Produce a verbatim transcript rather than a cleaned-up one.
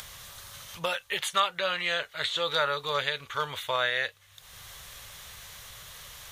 But it's not done yet. I still gotta go ahead and permafy it.